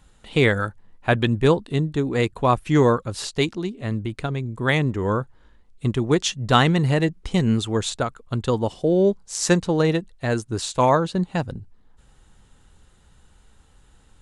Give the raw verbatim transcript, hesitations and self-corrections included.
hair had been built into a coiffure of stately and becoming grandeur, into which diamond-headed pins were stuck until the whole scintillated as the stars in heaven.